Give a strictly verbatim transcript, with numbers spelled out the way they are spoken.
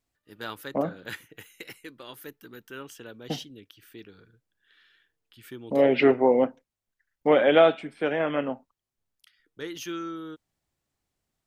Et ben en fait, Ouais, euh, eh ben, en fait maintenant c'est la machine qui fait le qui fait mon ouais, je travail. vois, ouais. Ouais, et là, tu fais rien maintenant. Mais je